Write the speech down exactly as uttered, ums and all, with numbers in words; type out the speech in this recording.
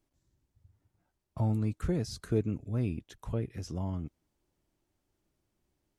Only Chris couldn't wait quite as long.